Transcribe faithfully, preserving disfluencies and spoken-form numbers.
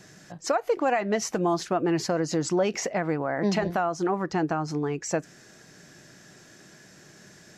So I think what I miss the most about Minnesota is there's lakes everywhere, mm-hmm. ten thousand, over ten thousand lakes. That's